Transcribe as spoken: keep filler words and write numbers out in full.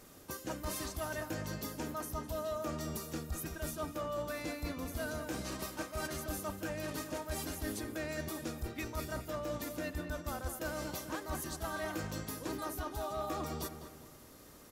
A nossa história, o nosso amor se transformou em ilusão. Agora estou sofrendo com esse sentimento que maltratou e feriu meu coração. A nossa história, o nosso amor